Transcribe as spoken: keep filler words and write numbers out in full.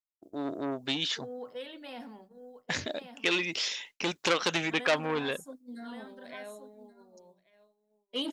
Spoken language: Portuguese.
O, o bicho. O, ele mesmo. O, ele mesmo. que, ele, que ele troca de vida com a mulher. Não, é o...